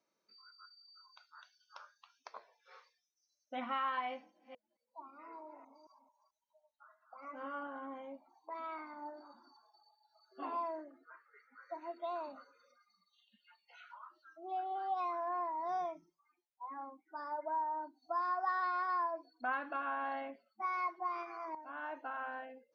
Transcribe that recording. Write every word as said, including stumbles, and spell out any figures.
Say hi. Bye. Bye. Bye. Bye. Bye bye. Bye bye. Bye bye.